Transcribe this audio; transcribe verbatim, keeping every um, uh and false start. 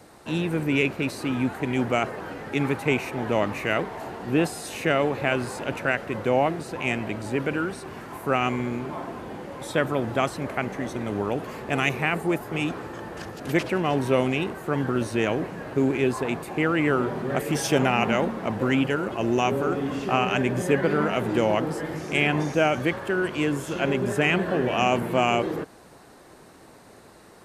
Eve of the A K C Eukanuba Invitational Dog Show. This show has attracted dogs and exhibitors from several dozen countries in the world. And I have with me Victor Malzoni from Brazil, who is a terrier aficionado, a breeder, a lover, uh, an exhibitor of dogs. And uh, Victor is an example of uh,